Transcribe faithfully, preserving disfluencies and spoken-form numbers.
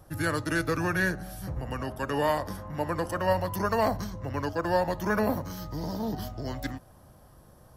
ඉතින් අරදුරේ දරුවනේ මම නොකඩවා මම නොකඩවා මතුරනවා මම නොකඩවා මතුරනවා ඕ ඕන්තින්